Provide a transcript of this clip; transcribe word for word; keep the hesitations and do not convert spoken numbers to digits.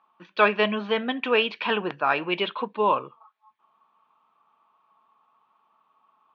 Doedden nhw ddim yn dweud celwyddau wedi'r cwbl.